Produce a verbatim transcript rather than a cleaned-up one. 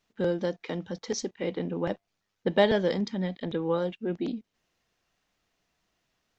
people that can participate in the web, the better the internet and the world will be.